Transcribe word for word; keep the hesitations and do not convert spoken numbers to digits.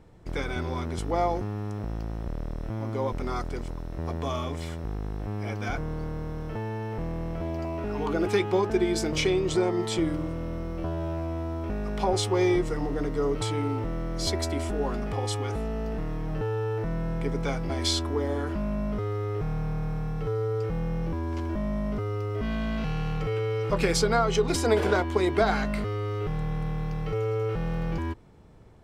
That analog as well. I'll go up an octave above, add that. And we're going to take both of these and change them to a pulse wave, and we're going to go to sixty-four in the pulse width. Give it that nice square. Okay, so now as you're listening to that play back,